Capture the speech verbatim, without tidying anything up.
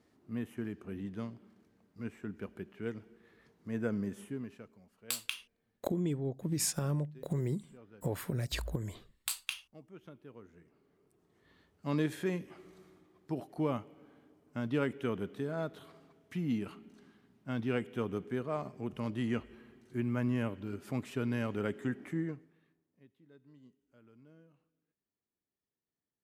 messieurs les présidents, monsieur le perpétuel, mesdames, messieurs, mes chers confrères. Kumi bw'okubisaamu kumi ofuna kikumi. On peut s'interroger. En effet, pourquoi un directeur de théâtre, pire, un directeur d'opéra, autant dire une manière de fonctionnaire de la culture, est-il admis à l'honneur